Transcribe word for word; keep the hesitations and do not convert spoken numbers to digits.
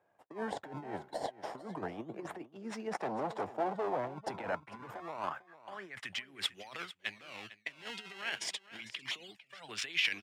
There's good news. TruGreen is the easiest and most affordable way to get a beautiful lawn. All you have to do is water and mow, and they'll do the rest. Weed control, fertilization,